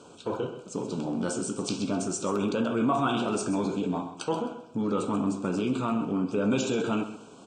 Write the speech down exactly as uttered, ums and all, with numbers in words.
Okay. So, so das ist im Prinzip die ganze Story hinterher. Aber wir machen eigentlich alles genauso wie immer. Okay. Nur, dass man uns mal sehen kann. Und wer möchte, kann